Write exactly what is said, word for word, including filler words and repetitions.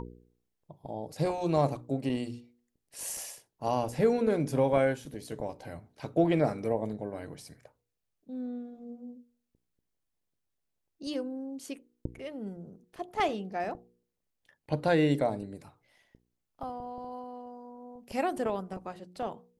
어, 새우나 닭고기. 아, 새우는 들어갈 수도 있을 것 같아요. 닭고기는 안 들어가는 걸로 알고 있습니다. 음, 이 음식은 팟타이인가요? 팟타이가 아닙니다. 어, 계란 들어간다고 하셨죠?